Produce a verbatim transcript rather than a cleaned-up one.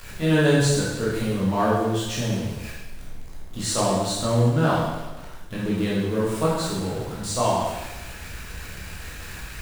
In an instant there came a marvelous change. He saw the stone melt and begin to grow flexible and soft.